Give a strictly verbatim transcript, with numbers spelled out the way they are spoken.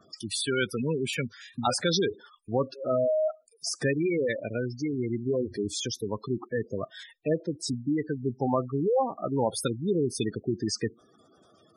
и все это. Ну, в общем, а скажи, вот э, скорее рождение ребенка и все, что вокруг этого, это тебе как бы помогло, ну, абстрагироваться или какую-то искать